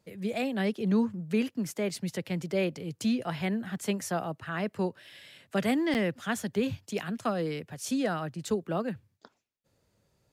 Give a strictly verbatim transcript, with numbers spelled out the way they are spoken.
Vi aner ikke endnu, hvilken statsministerkandidat de og han har tænkt sig at pege på. Hvordan presser det de andre partier og de to blokke?